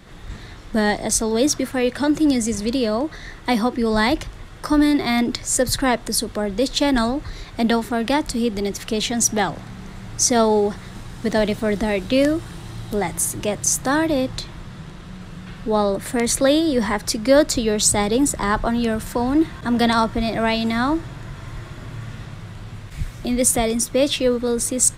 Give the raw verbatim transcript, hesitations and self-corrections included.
But as always, before you continue this video, I hope you like, comment, and subscribe to support this channel, and don't forget to hit the notifications bell. So without any further ado, let's get started. Well, firstly, you have to go to your settings app on your phone. I'm gonna open it right now. In the settings page, you will see